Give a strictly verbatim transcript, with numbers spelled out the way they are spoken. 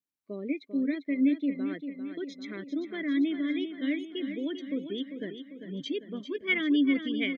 College पूरा करने के बाद कुछ छात्रों पर आने वाले कर्ज के बोझ को देखकर मुझे बहुत हैरानी होती है।